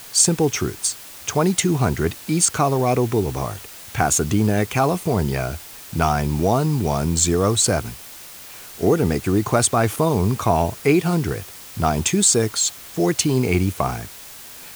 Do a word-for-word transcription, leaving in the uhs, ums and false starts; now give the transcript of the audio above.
Simple Truths, twenty-two hundred East Colorado Boulevard, Pasadena, California, nine one one zero seven. Or to make your request by phone, call eight hundred, nine two six, one four eight five.